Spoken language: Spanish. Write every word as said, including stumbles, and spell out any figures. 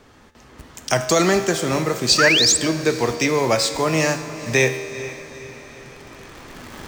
Actualmente su nombre oficial es Club Deportivo Baskonia de